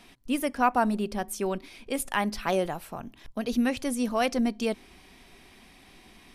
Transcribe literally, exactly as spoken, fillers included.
Diese Körpermeditation ist ein Teil davon und ich möchte sie heute mit dir